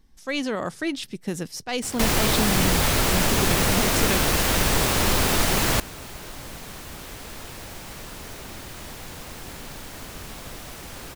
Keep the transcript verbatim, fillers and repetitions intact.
freezer or a fridge because of space limitations and sort of